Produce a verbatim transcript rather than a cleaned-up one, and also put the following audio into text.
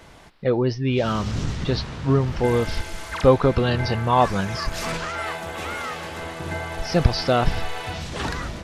It was the um, just room full of bokoblins and moblins. Simple stuff.